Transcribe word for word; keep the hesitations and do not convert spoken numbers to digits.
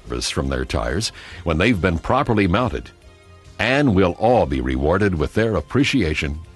from their tires when they've been properly mounted. And we'll all be rewarded with their appreciation